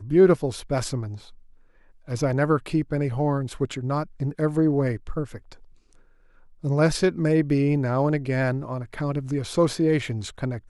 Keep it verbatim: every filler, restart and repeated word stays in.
beautiful specimens, as I never keep any horns which are not in every way perfect, unless it may be now and again on account of the associations connected